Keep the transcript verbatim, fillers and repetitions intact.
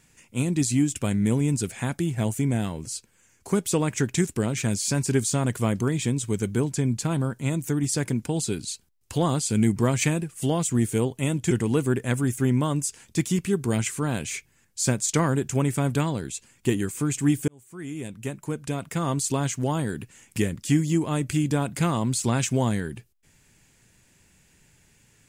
and is used by millions of happy, healthy mouths. Quip's electric toothbrush has sensitive sonic vibrations with a built-in timer and thirty-second pulses. Plus, a new brush head, floss refill, and tooth delivered every three months to keep your brush fresh. Set start at twenty-five dollars. Get your first refill free at getquip.com slash wired. Get Q U I P dot com slash wired.